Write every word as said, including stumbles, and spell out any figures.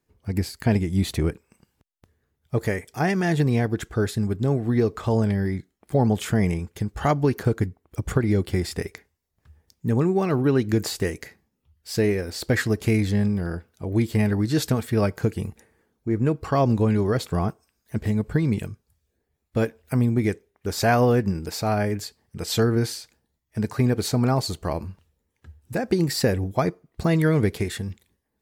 I guess, kind of get used to it. Okay, I imagine the average person with no real culinary formal training can probably cook a, a pretty okay steak. Now, when we want a really good steak, say a special occasion or a weekend, or we just don't feel like cooking, we have no problem going to a restaurant and paying a premium. But, I mean, we get the salad and the sides, and the service, and the cleanup is someone else's problem. That being said, why plan your own vacation?